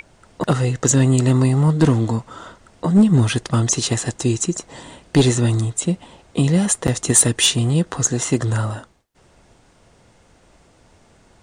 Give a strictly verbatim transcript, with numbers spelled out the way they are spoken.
Вы позвонили моему другу. Он не может вам сейчас ответить. Перезвоните или оставьте сообщение после сигнала.